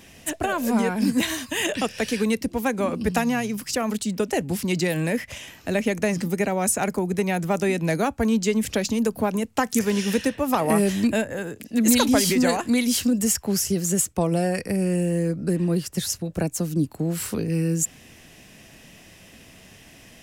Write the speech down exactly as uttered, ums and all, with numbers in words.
Sprawa. Nie, od takiego nietypowego pytania i chciałam wrócić do derbów niedzielnych. Lechia Gdańsk wygrała z Arką Gdynia dwa do jednego, a pani dzień wcześniej dokładnie taki wynik wytypowała. E, e, skąd mieliśmy, pani wiedziała? Mieliśmy dyskusję w zespole e, moich też współpracowników. E,